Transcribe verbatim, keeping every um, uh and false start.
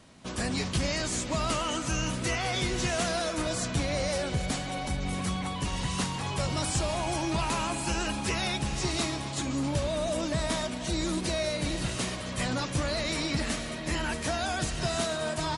And your kiss was a dangerous gift, but my soul was addicted to all that you gave. And I prayed and I cursed, but I